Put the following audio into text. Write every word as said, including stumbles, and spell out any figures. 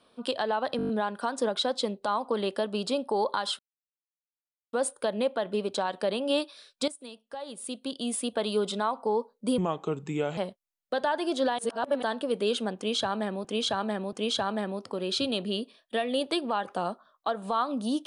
के अलावा इमरान खान सुरक्षा चिंताओं को लेकर बीजिंग को आश्वस्त करने पर भी विचार करेंगे, जिसने कई सी पी ई सी परियोजनाओं को धीमा कर दिया है। बता दें कि जुलाई में पाकिस्तान के विदेश मंत्री शाह महमूद शाह महमूद शाह महमूद कुरैशी ने भी रणनीतिक वार्ता और वांग यी